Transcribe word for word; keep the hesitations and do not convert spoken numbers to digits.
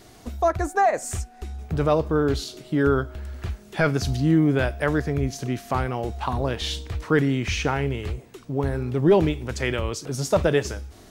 The fuck is this? Developers here have this view that everything needs to be final, polished, pretty, shiny, when the real meat and potatoes is the stuff that isn't.